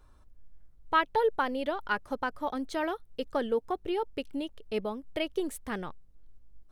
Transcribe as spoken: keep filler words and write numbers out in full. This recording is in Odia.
ପାଟଲପାନିର ଆଖପାଖ ଅଞ୍ଚଳ ଏକ ଲୋକପ୍ରିୟ ପିକନିକ୍ ଏବଂ ଟ୍ରେକିଂ ସ୍ଥାନ ।